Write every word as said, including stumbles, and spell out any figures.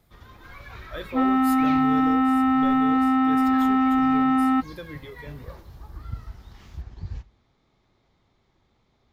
I followed slum dwellers, beggars, destitute children with a video camera.